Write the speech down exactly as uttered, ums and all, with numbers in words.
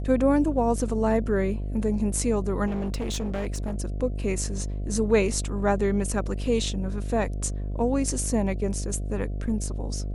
To adorn the walls of a library and then conceal the ornamentation by expensive bookcases is a waste, or rather a misapplication, of effects, always a sin against aesthetic principles.